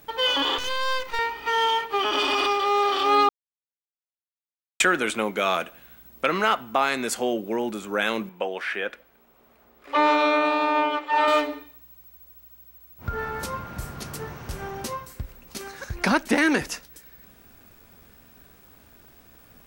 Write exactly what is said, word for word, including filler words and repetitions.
Sure, there's no God, but I'm not buying this whole world is round bullshit. God damn it!